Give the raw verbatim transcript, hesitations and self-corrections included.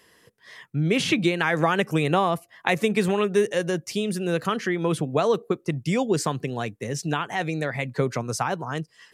Michigan, ironically enough, I think is one of the uh, the teams in the country most well-equipped to deal with something like this, not having their head coach on the sidelines.